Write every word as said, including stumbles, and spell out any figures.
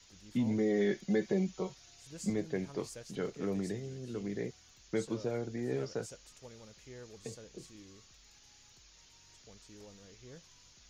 y me, me tentó, me tentó. Yo lo miré, lo miré, me puse a ver videos.